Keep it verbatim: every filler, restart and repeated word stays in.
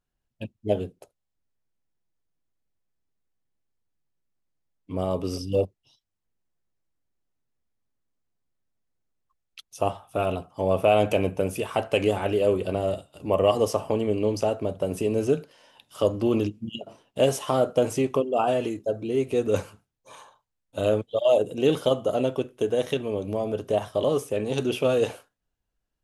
اتلغت. ما بالظبط. صح فعلا، هو فعلا كان التنسيق حتى جه عالي قوي. انا مره واحده صحوني من النوم ساعه ما التنسيق نزل، خضوني اللي هي، اصحى التنسيق كله عالي. طب ليه كده؟ أم، لا، ليه الخض؟ انا كنت داخل بمجموعه مرتاح خلاص، يعني اهدوا شويه.